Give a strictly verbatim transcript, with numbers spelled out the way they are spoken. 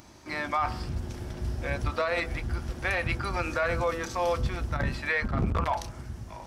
ます。えー、と大陸米陸軍第五輸送中隊司令官との